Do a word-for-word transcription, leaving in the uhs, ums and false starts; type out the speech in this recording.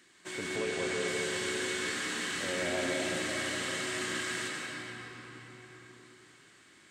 completely. And